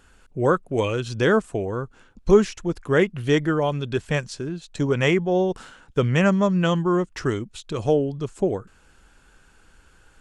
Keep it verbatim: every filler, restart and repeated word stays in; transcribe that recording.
Work was, therefore, pushed with great vigor on the defenses to enable the minimum number of troops to hold the fort.